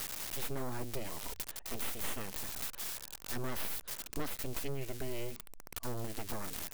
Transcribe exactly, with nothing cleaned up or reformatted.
is more ideal, and she said so. I must, must continue to be only the gardener.